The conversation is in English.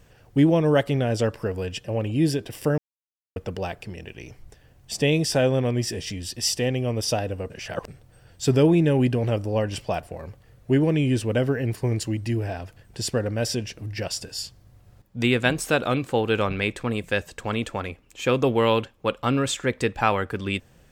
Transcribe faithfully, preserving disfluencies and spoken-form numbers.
We want to recognize our privilege and want to use it to firmly with the Black community. Staying silent on these issues is standing on the side of a shadow. So though we know we don't have the largest platform, we want to use whatever influence we do have to spread a message of justice. The events that unfolded on May twenty-fifth, twenty twenty, showed the world what unrestricted power could lead.